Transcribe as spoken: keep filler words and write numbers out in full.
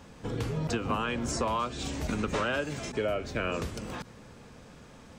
divine sauce and the bread, get out of town.